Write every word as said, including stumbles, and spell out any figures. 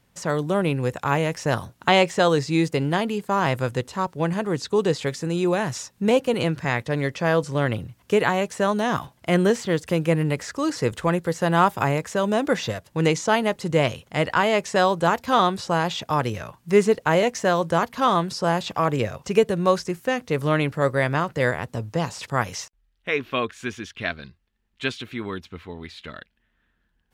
are learning with I X L. I X L is used in ninety-five of the top one hundred school districts in the U S. Make an impact on your child's learning. Get I X L now. And listeners can get an exclusive twenty percent off I X L membership when they sign up today at IXL.com slash audio. Visit IXL.com slash audio to get the most effective learning program out there at the best price. Hey folks, this is Kevin. Just a few words before we start.